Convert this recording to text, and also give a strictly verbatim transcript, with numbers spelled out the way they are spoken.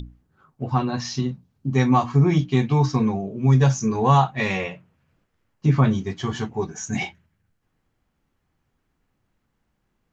お話で、まあ古いけど、その思い出すのは、えー、ティファニーで朝食をですね。